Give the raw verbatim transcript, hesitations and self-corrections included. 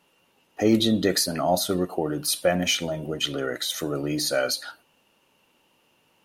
Page and Dixon also recorded Spanish-language lyrics for release as